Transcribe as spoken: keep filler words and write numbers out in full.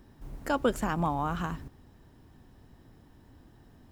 ก็ปรึกษาหมออะค่ะ